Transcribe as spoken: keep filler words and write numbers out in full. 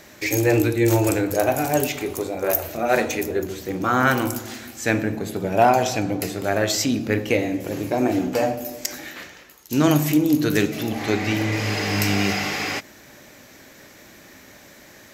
Scendendo di nuovo nel garage, che cosa aveva da fare? Accendere le buste in mano, sempre in questo garage, sempre in questo garage, sì, perché praticamente non ho finito del tutto di